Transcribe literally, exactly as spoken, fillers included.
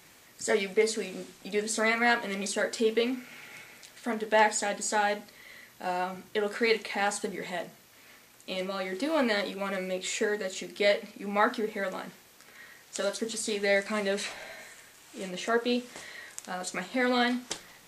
So you basically you do the saran wrap and then you start taping front to back, side to side. Um, it'll create a cast of your head. And while you're doing that, you want to make sure that you get you mark your hairline. So that's what you see there, kind of in the Sharpie. Uh, that's my hairline.